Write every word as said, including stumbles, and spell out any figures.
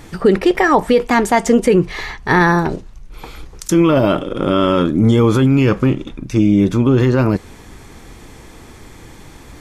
khuyến khích các học viên tham gia chương trình? À... Tức là uh, nhiều doanh nghiệp ấy, thì chúng tôi thấy rằng là